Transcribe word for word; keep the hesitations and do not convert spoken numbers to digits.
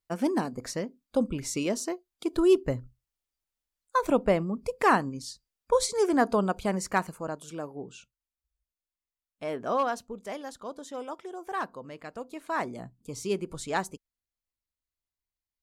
Δεν άντεξε, τον πλησίασε και του είπε «Άνθρωπέ μου, τι κάνεις? Πώς είναι δυνατόν να πιάνεις κάθε φορά τους λαγούς?» «Εδώ Ασπουρτζέλα σκότωσε ολόκληρο δράκο με εκατό κεφάλια και εσύ εντυπωσιάστηκες